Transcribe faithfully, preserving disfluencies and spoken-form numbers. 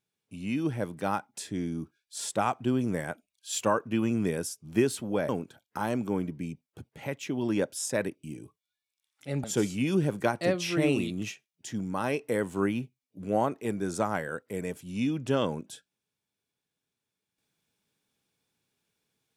You have got to stop doing that, start doing this, this way. Don't, I'm going to be perpetually upset at you. And so you have got to change week. to my every want and desire. And if you don't,